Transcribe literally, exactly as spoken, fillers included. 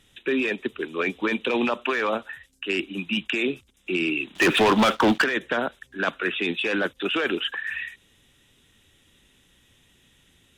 expediente pues no encuentra una prueba que indique eh, de forma concreta la presencia de lactosueros.